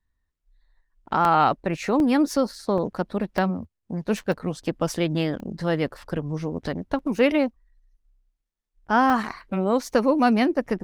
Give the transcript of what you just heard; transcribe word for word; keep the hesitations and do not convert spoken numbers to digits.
А причем немцев, которые там не то что как русские последние два века в Крыму живут, они там жили а, ну, с того момента, как